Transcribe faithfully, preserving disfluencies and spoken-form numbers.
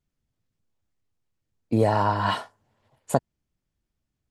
いやー、さ